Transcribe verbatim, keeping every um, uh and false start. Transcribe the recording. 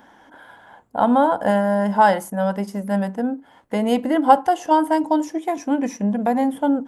Ama e, hayır, sinemada hiç izlemedim. Deneyebilirim. Hatta şu an sen konuşurken şunu düşündüm. Ben en son